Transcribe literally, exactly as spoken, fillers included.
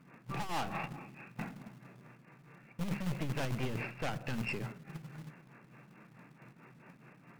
Pause. You think these ideas suck, don't you?